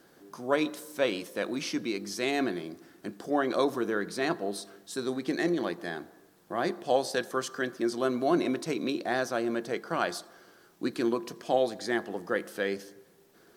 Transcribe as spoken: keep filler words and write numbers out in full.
great faith that we should be examining and poring over their examples so that we can emulate them, right? Paul said, First Corinthians eleven one, imitate me as I imitate Christ. We can look to Paul's example of great faith